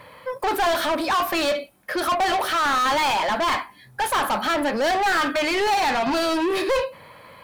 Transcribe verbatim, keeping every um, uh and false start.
กูเจอเขาที่ออฟฟิศคือเขาเป็นลูกค้าแหละแล้วแบบก็สานสัมพันธ์จากเรื่องงานไปเรื่อยๆอะเนาะมึง